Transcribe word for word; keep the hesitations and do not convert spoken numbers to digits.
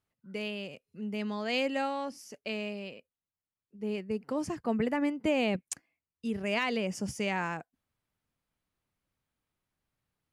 de, de modelos, eh, de, de cosas completamente irreales, o sea...